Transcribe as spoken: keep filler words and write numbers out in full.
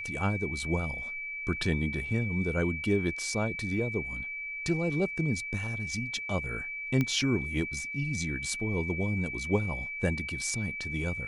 the eye that was well, pretending to him that I would give its sight to the other one, till I left them as bad as each other, and surely it was easier to spoil the one that was well than to give sight to the other.